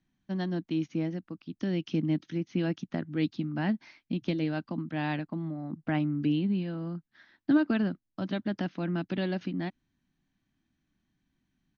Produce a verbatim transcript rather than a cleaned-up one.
una noticia hace poquito de que Netflix iba a quitar Breaking Bad y que le iba a comprar como Prime Video, no me acuerdo, otra plataforma, pero a la final